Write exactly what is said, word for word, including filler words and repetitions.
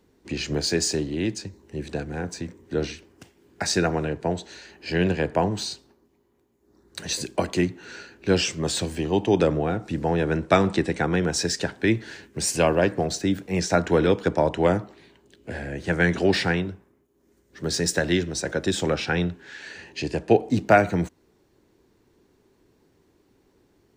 Puis je me suis essayé, tu sais, évidemment, tu sais. Là, j'ai assez d'avoir une réponse. J'ai eu une réponse. Je dis, OK. Là, je me suis reviré autour de moi. Puis bon, il y avait une pente qui était quand même assez escarpée. Je me suis dit, all right, mon Steve, installe-toi là, prépare-toi. Euh, il y avait un gros chêne. Je me suis installé, je me suis accoté sur le chêne. J'étais pas hyper comme